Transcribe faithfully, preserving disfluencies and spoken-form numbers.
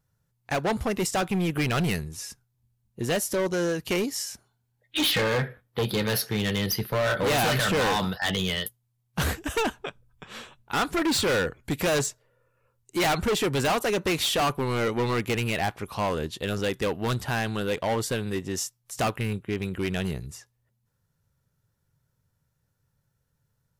At one point, they stopped giving you green onions. Is that still the case? You sure? They gave us green onions before? Or yeah, was it like I'm our sure. mom adding it? I'm pretty sure, because... Yeah, I'm pretty sure, but that was like a big shock when we were when we were getting it after college, and it was like the one time when like all of a sudden they just stopped giving, giving green onions.